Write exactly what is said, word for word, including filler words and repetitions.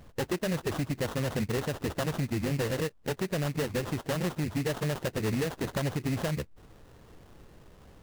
¿O qué tan específicas son las empresas que estamos incluyendo R? ¿O qué tan amplias versus cuán restringidas son las categorías que estamos utilizando?